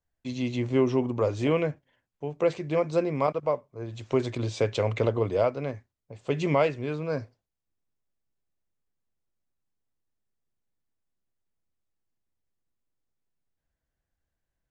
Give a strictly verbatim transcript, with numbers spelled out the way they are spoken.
de, de ver o jogo do Brasil, né? O povo parece que deu uma desanimada ba- depois daquele sete a um, aquela goleada, né? Mas foi demais mesmo, né?